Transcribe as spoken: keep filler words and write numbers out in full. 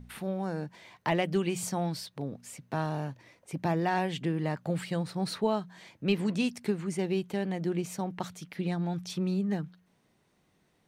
fond, euh, à l'adolescence, bon, c'est pas, c'est pas l'âge de la confiance en soi, mais vous dites que vous avez été un adolescent particulièrement timide.